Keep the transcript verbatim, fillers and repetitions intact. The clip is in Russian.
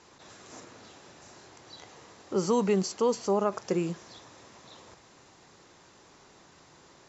зубин сто сорок три